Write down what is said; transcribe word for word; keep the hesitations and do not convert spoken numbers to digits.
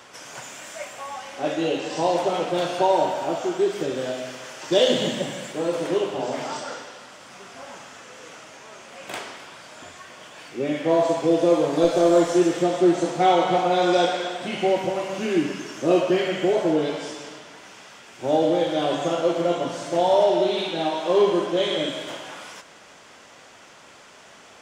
I did. Paul was trying to pass ball. I sure did say that. Dave, well, that's a little ball. Rand Carlson pulls over and lets our receivers come through. Some power coming out of that T four point two of Damon Borkowitz. Paul Wynn now is trying to open up a small lead now over Damon.